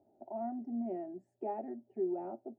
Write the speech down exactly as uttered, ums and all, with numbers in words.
armed men scattered throughout the